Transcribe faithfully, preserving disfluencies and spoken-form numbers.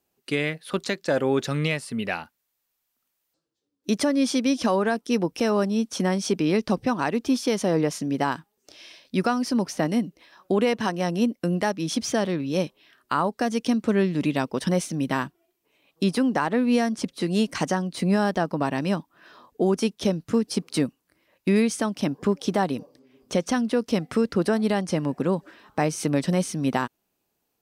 개 소책자로 정리했습니다. 이천이십이 겨울학기 목회원이 지난 십이일 덕평 알유티씨에서 열렸습니다. 유광수 목사는 올해 방향인 응답 이십사를 위해 아홉 가지 캠프를 누리라고 전했습니다. 이 중 나를 위한 집중이 가장 중요하다고 말하며 오직 캠프 집중, 유일성 캠프 기다림, 재창조 캠프 도전이란 제목으로 말씀을 전했습니다.